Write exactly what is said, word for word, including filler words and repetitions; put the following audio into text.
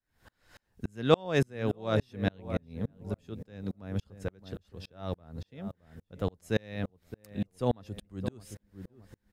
זה לא איזה אירוע שמארגנים, זה פשוט דוגמה אם יש לך צוות של שלושה ארבעה אנשים, ואתה רוצה ליצור משהו, to produce